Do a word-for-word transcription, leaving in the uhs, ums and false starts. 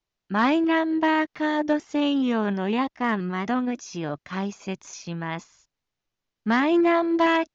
マイナンバーカード専用の夜間窓口を開設します。マイナンバー